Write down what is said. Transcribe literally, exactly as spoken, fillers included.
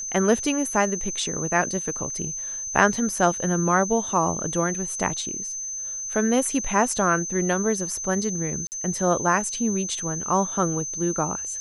and lifting aside the picture without difficulty, found himself in a marble hall adorned with statues. From this he passed on through numbers of splendid rooms, until at last he reached one all hung with blue gauze.